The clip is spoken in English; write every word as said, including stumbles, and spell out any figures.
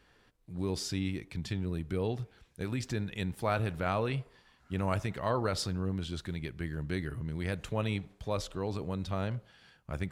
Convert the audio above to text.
we'll see it continually build, at least in, in Flathead Valley. You know, I think our wrestling room is just going to get bigger and bigger. I mean, we had twenty plus girls at one time. I think